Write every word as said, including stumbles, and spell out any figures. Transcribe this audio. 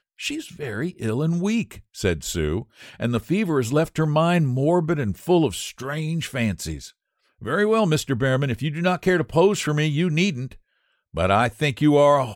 "She's very ill and weak," said Sue, "and the fever has left her mind morbid and full of strange fancies." "Very well, Mister Bearman, if you do not care to pose for me, you needn't. But I think you are a